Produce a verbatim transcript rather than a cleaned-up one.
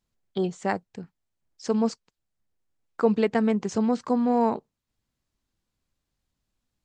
Exacto. Somos completamente, somos como